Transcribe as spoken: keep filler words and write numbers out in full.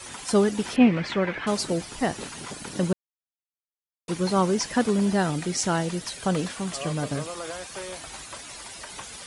so it became a sort of household pet, and it was always cuddling down beside its funny foster mother.